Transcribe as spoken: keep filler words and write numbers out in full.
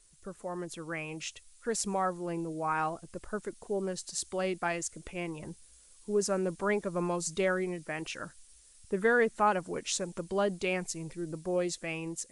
performance arranged, Chris marveling the while at the perfect coolness displayed by his companion, who was on the brink of a most daring adventure, the very thought of which sent the blood dancing through the boy's veins